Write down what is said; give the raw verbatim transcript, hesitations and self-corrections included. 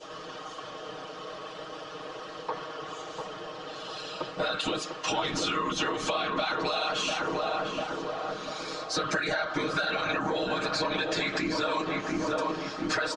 That's with zero point zero zero five backlash. backlash. So I'm pretty happy with that. I'm going to roll with it, so I'm going to take these out. Press